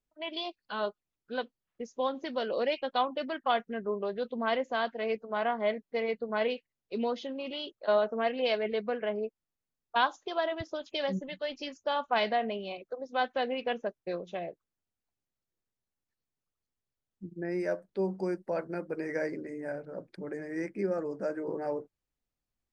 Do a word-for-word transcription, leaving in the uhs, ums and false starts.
अपने लिए एक, अ, मतलब रिस्पॉन्सिबल और एक अकाउंटेबल पार्टनर ढूंढो जो तुम्हारे साथ रहे, तुम्हारा हेल्प करे, तुम्हारी इमोशनली तुम्हारे लिए अवेलेबल रहे। पास्ट के बारे में सोच के वैसे भी कोई चीज का फायदा नहीं है, तुम इस बात पे अग्री कर सकते हो शायद। नहीं, अब तो कोई पार्टनर बनेगा ही नहीं यार, अब थोड़े एक ही बार होता जो होना